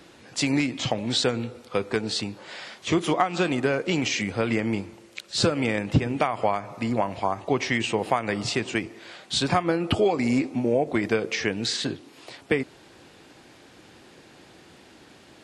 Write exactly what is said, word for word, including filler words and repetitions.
经历重生和更新。求主按着你的应许和怜悯，赦免田大华、李婉华过去所犯的一切罪，使他们脱离魔鬼的权势，被